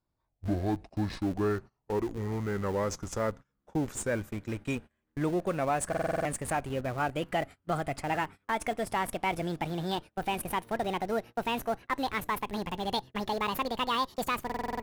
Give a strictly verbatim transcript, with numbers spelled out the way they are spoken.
बहुत खुश हो गए और उन्होंने नवाज के साथ खूब सेल्फी क्लिक की। लोगों को नवाज का फैंस के साथ ये व्यवहार देखकर बहुत अच्छा लगा। आजकल तो स्टार्स के पैर जमीन पर ही नहीं है, वो फैंस के साथ फोटो देना तो दूर, वो फैंस को अपने आसपास तक नहीं भटकने देते। वहीं कई बार ऐसा भी देखा गया है कि स्टार्स